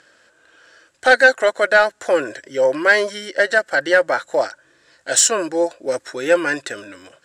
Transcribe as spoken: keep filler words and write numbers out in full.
Paga Crocodile Pond yɛ ɔman yi agyapadeɛ baako a ɛsombo wɔ apueyɛ mantam no mu.